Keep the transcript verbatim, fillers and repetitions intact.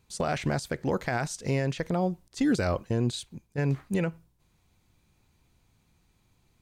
slash Mass Effect Lorecast and checking all tiers out and, and, you know,